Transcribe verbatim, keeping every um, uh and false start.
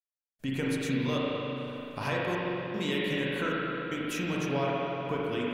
becomes too low. A hypovolemia can occur due to too much water quickly